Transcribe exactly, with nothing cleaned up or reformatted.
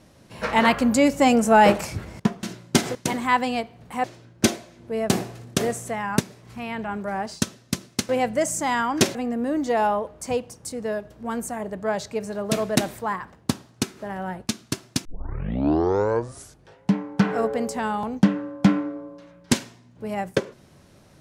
And I can do things like, and having it, have, we have this sound, hand on brush. We have this sound, having the Moon Gel taped to the one side of the brush gives it a little bit of flap that I like. Open tone. We have